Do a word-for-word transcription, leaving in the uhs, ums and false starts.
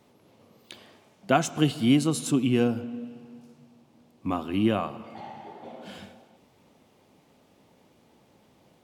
Da spricht Jesus zu ihr: Maria.